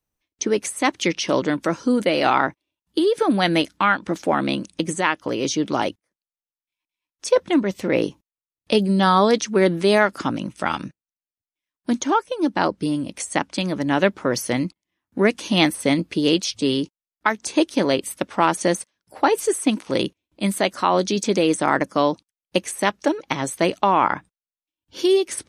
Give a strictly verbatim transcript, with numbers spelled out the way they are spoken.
to accept your children for who they are, even when they aren't performing exactly as you'd like. Tip number three, acknowledge where they're coming from. When talking about being accepting of another person, Rick Hanson, P H D, articulates the process quite succinctly in Psychology Today's article, Accept Them as They Are. He explains